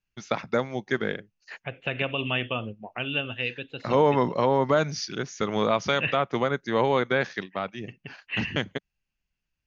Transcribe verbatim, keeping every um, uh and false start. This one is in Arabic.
مسح دمه كده يعني. حتى قبل ما يبان المعلم هيبته هو ما ثابته. هو ما بانش لسه، العصايه بتاعته بانت يبقى هو داخل بعديها.